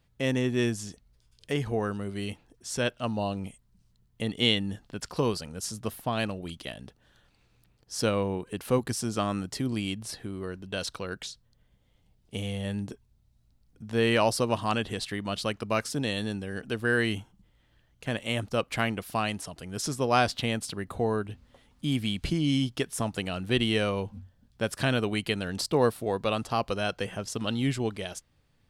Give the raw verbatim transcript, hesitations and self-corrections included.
and it is a horror movie set among an inn that's closing. This is the final weekend. So it focuses on the two leads, who are the desk clerks, and they also have a haunted history, much like the Buxton Inn, and they're they're very kind of amped up trying to find something. This is the last chance to record E V P, get something on video. That's kind of the weekend they're in store for, but on top of that, they have some unusual guests.